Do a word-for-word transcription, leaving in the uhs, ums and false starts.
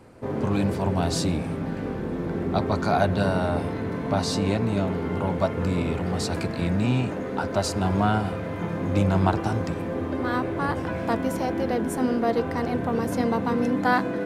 Perlu informasi, apakah ada pasien yang berobat di rumah sakit ini atas nama Dina Martanti? Maaf Pak, tapi saya tidak bisa memberikan informasi yang Bapak minta.